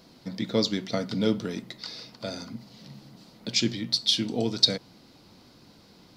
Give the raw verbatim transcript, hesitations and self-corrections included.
And because we applied the no break um, attribute to all the text